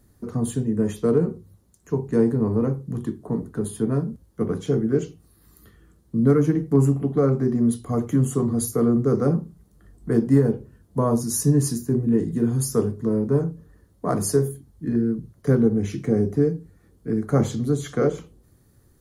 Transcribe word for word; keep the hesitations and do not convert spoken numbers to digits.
Tansiyon ilaçları çok yaygın olarak bu tip komplikasyona yol açabilir. Nörojenik bozukluklar dediğimiz Parkinson hastalığında da ve diğer bazı sinir sistemiyle ilgili hastalıklarda maalesef e, terleme şikayeti e, karşımıza çıkar.